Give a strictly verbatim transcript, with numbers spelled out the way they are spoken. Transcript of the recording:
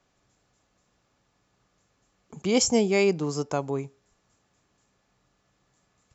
песня я иду за тобой